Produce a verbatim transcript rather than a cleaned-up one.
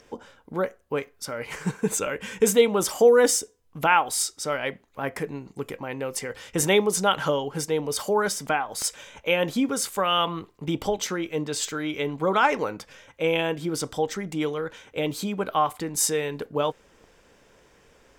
Right, wait, sorry, sorry. His name was Horace Vouse. Sorry, I, I couldn't look at my notes here. His name was not Ho. His name was Horace Vouse. And he was from the poultry industry in Rhode Island. And he was a poultry dealer. And he would often send, well...